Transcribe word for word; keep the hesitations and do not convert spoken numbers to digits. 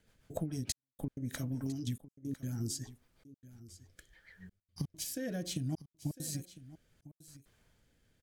okuleeta kulabika bulungi kuliganze. Mu kiseera kino